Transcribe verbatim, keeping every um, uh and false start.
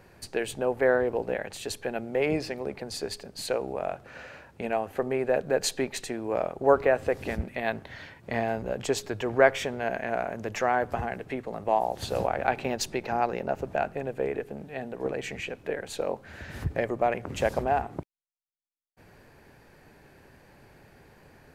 There's no variable there. It's just been amazingly consistent. So, uh, you know, for me, that that speaks to uh, work ethic and and and uh, just the direction uh, and the drive behind the people involved. So I, I can't speak highly enough about Innovative and, and the relationship there. So everybody, check them out.